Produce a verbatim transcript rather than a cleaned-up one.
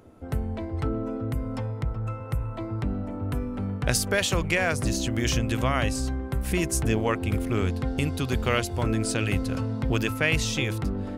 A special gas distribution device feeds the working fluid into the corresponding saliter with a phase shift